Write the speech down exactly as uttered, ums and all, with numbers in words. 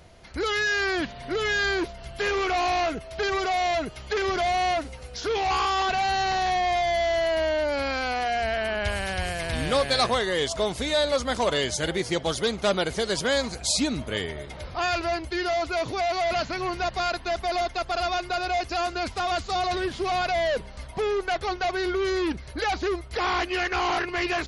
Luis, Luis, tiburón, tiburón, tiburón, Suárez. No te la juegues, confía en los mejores. Servicio postventa Mercedes-Benz siempre. Al veintidós de juego, la segunda parte, pelota para la banda derecha donde estaba solo Luis Suárez. Pugna con David Luiz, le hace un caño enorme y después